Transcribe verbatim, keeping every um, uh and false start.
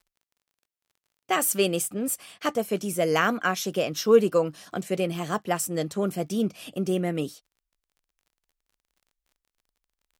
Das wenigstens hat er für diese lahmarschige Entschuldigung und für den herablassenden Ton verdient, indem er mich